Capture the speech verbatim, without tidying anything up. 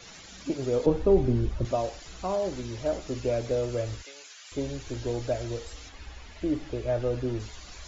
It will also be about how we held together when things seemed to go backwards, if they ever do.